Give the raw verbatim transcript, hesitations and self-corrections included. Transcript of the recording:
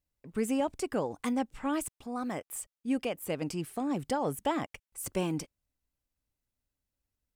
Brizzy Optical, and the price plummets. You'll get seventy-five dollars back. Spend